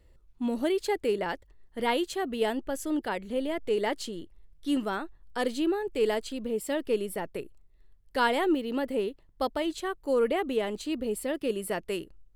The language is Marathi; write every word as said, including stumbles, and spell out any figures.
मोहरीच्या तेलात राईच्या बियांपासून काढलेल्या तेलाची किंवा अर्जिमान तेलाची भेसळ केली जाते, काळ्या मिरीमध्ये पपईच्या कोरड्या बियांची भेसळ केली जाते.